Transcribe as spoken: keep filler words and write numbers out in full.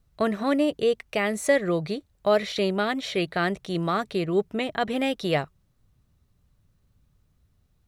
उन्होंने एक कैंसर रोगी और श्रीमान श्रीकांत की माँ के रूप में अभिनय किया।